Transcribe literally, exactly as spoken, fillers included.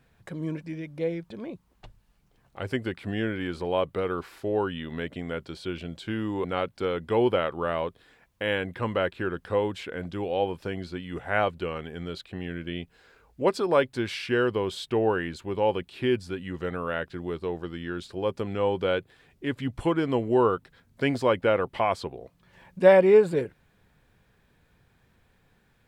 community that gave to me. I think the community is a lot better for you making that decision to not uh, go that route and come back here to coach and do all the things that you have done in this community. What's it like to share those stories with all the kids that you've interacted with over the years to let them know that if you put in the work, things like that are possible? That is it.